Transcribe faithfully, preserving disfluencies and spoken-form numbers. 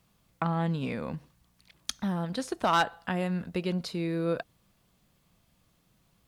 on you. Um, just a thought. I am big into